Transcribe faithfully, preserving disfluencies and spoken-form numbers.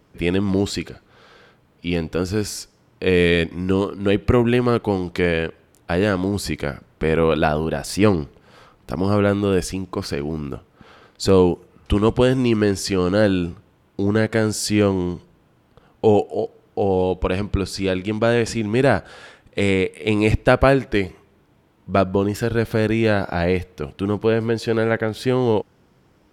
tienen música. Y entonces eh, no, no hay problema con que haya música, pero la duración, estamos hablando de cinco segundos. So, tú no puedes ni mencionar una canción o, o, o por ejemplo, si alguien va a decir, mira, eh, en esta parte Bad Bunny se refería a esto. Tú no puedes mencionar la canción o